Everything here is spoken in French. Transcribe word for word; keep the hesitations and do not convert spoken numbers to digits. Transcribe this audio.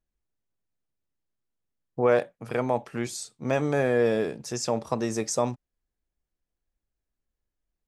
Ouais, vraiment plus. Même, euh, tu sais, si on prend des exemples.